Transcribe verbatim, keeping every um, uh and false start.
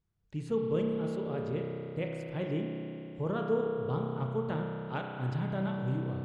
ᱛᱤᱥᱦᱚᱸ ᱵᱟᱹᱧ ᱟᱥᱚᱜᱼᱟ ᱡᱮ ᱴᱮᱠᱥ ᱯᱷᱟᱭᱞᱤᱝ ᱦᱚᱨᱟ ᱫᱚ ᱵᱟᱝ ᱟᱠᱚᱴᱟᱱ ᱟᱨ ᱟᱸᱡᱷᱟᱴ ᱟᱱᱟᱜ ᱦᱩᱭᱩᱜᱼᱟ ᱾